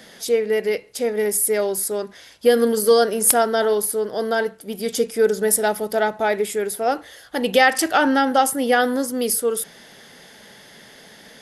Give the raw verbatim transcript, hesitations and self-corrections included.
çevreleri, çevresi olsun, yanımızda olan insanlar olsun, onlarla video çekiyoruz mesela, fotoğraf paylaşıyoruz falan. Hani gerçek anlamda aslında yalnız mıyız sorusu